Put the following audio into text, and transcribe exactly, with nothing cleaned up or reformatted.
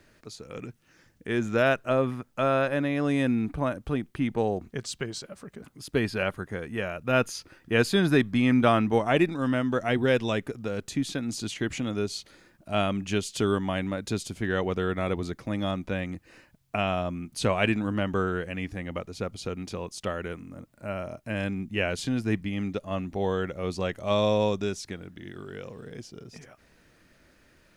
episode is that of uh, an alien pl- pl- people. It's Space Africa. Space Africa. Yeah, that's yeah. As soon as they beamed on board, I didn't remember. I read like the two sentence description of this um, just to remind my just to figure out whether or not it was a Klingon thing. Um, so I didn't remember anything about this episode until it started. And, uh, and yeah, as soon as they beamed on board, I was like, oh, this is gonna be real racist. Yeah.